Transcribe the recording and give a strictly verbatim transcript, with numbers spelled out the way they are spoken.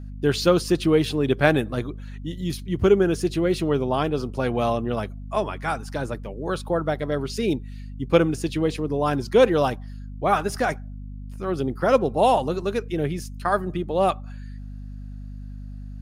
they're so situationally dependent. Like you, you, you put them in a situation where the line doesn't play well and you're like, oh my God, this guy's like the worst quarterback I've ever seen. You put him in a situation where the line is good. You're like, wow, this guy throws an incredible ball. Look at, look at, you know, he's carving people up.